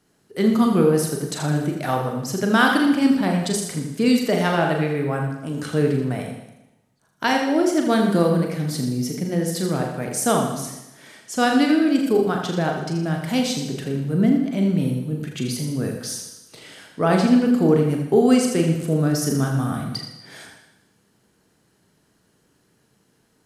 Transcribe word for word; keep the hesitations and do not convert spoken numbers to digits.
incongruous with the tone of the album, so the marketing campaign just confused the hell out of everyone, including me. I've always had one goal when it comes to music, and that is to write great songs. So I've never really thought much about the demarcation between women and men when producing works. Writing and recording have always been foremost in my mind.